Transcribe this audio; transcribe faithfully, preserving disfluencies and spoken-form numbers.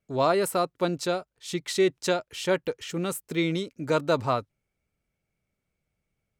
ವಾಯಸಾತ್ಪಂಚ ಶಿಕ್ಷೇಚ್ಚ ಷಟ್ ಶುನಸ್ತ್ರೀಣಿ ಗರ್ದಭಾತ್।